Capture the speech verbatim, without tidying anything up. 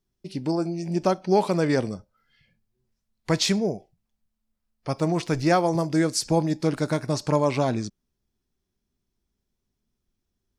было не, не так плохо, наверное. Почему? Потому что дьявол нам дает вспомнить только, как нас провожали.